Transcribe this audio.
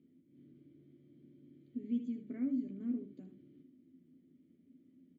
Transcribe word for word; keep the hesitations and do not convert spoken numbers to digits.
введи в браузер наруто